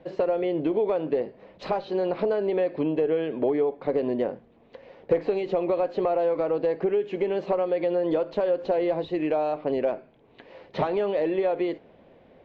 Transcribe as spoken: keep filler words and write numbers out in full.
사람이 누구간데 사시는 하나님의 군대를 모욕하겠느냐. 백성이 전과 같이 말하여 가로되 그를 죽이는 사람에게는 여차여차히 하시리라 하니라. 장형 엘리압이